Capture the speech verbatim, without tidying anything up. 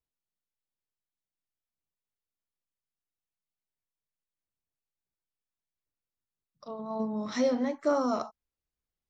哦，还有那个